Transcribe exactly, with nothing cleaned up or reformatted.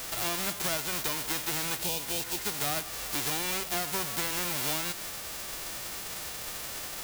omnipresent. Don't give to him the characteristics of God. He's only ever been in one